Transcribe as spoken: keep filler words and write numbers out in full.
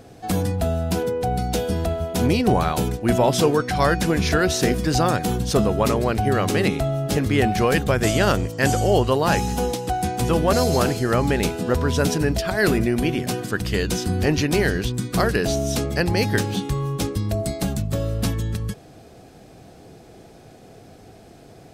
Meanwhile, we've also worked hard to ensure a safe design so the one oh one Hero Mini can be enjoyed by the young and old alike. The one oh one Hero Mini represents an entirely new medium for kids, engineers, artists, and makers.